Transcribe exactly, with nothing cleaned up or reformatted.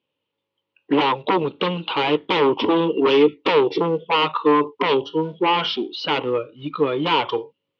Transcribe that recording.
朗贡灯台报春为报春花科报春花属下的一个亚种。